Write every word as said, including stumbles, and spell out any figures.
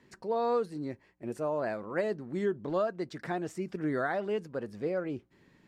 It's closed, and you and it's all that red, weird blood that you kind of see through your eyelids, but it's very,